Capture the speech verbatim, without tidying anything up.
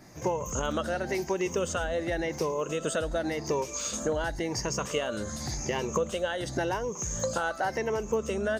po, uh, makarating po dito sa area na ito or dito sa lugar na ito yung ating sasakyan. Yan, konting ayos na lang. At atin naman po tingnan